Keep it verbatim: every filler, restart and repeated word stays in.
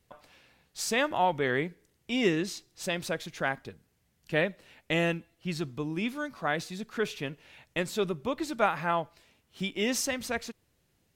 Sam Allberry is same-sex attracted, okay? And he's a believer in Christ. He's a Christian. And so the book is about how he is same-sex attracted.